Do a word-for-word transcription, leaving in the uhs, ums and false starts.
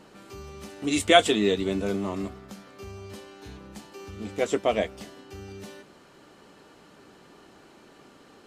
Mi dispiace l'idea di vendere il nonno. Mi dispiace parecchio.